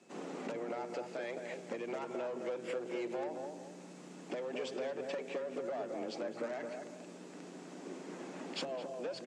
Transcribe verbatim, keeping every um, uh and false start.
They were not to think. They did not know good from evil. They were just there to take care of the garden. Isn't that correct? So this